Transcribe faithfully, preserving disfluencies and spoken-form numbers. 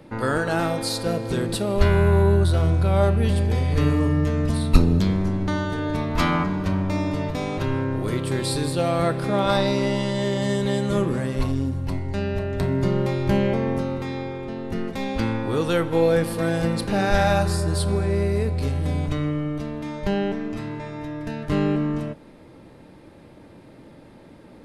Burnout stub their toes on garbage bales. Waitresses are crying in the rain. Will their boyfriends pass this way again?